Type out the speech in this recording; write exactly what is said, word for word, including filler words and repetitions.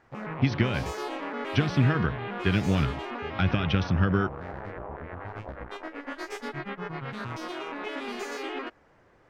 He's good. Justin Herbert didn't want him. I thought Justin Herbert